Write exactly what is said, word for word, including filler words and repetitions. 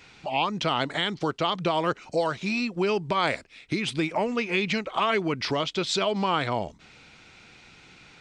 on time and for top dollar, or he will buy it. He's the only agent I would trust to sell my home.